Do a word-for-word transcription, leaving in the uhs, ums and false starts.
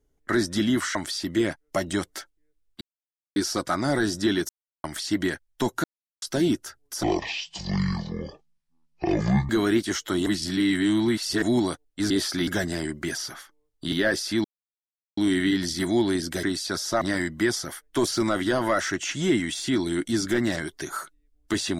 разделившим в себе, падет. И сатана разделит сам в себе, то как стоит царство его. А вы говорите, что я Вельзевула Вельзевула, если гоняю бесов. И я силу Вельзевула изгорися сам гоняю бесов, то сыновья ваши чьею силою изгоняют их? Посему